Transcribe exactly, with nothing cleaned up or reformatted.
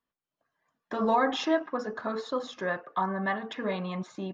The lordship was a coastal strip on the Mediterranean Sea.